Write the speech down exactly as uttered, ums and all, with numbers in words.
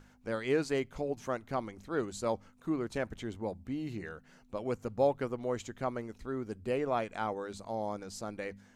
There is a cold front coming through, so cooler temperatures will be here. But with the bulk of the moisture coming through the daylight hours on a Sunday,